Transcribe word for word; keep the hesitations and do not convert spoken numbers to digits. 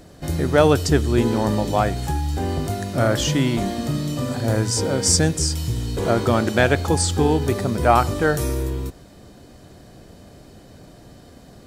a relatively normal life. Uh, she has uh, since uh, gone to medical school, become a doctor,